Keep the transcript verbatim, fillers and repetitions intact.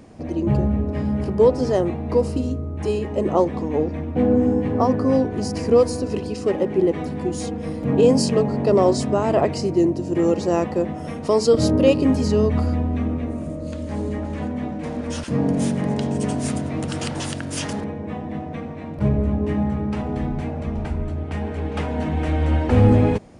drinken. Verboden zijn koffie, thee en alcohol. Alcohol is het grootste vergif voor epilepticus. Eén slok kan al zware accidenten veroorzaken. Vanzelfsprekend is ook